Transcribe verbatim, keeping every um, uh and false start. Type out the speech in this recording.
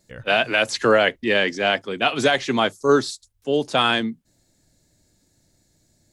That, that's correct. Yeah, exactly. That was actually my first full-time